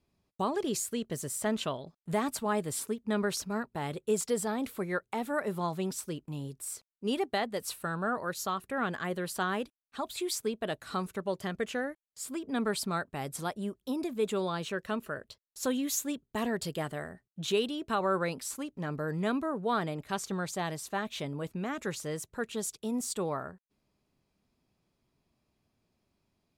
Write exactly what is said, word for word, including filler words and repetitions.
Quality sleep is essential. That's why the Sleep Number Smart Bed is designed for your ever-evolving sleep needs. Need a bed that's firmer or softer on either side? Helps you sleep at a comfortable temperature? Sleep Number Smart Beds let you individualize your comfort, so you sleep better together. J D Power ranks Sleep Number number one in customer satisfaction with mattresses purchased in-store.